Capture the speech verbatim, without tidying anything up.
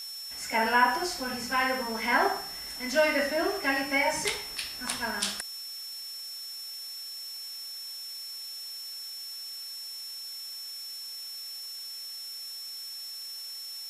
Scarlatos for his valuable help. Enjoy the film. Καλή θέαση. Να είστε καλά.